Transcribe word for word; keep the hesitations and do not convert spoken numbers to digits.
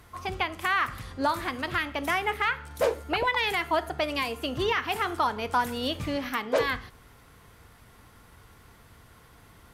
เช่นกันค่ะลองหันมาทานกันได้นะคะไม่ว่าในอนาคตจะเป็นยังไงสิ่งที่อยากให้ทำก่อนในตอนนี้คือหันมา